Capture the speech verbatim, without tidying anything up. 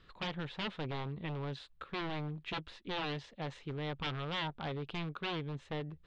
quite herself again, and was cooling Jip's ears as he lay upon her lap, I became grave and said,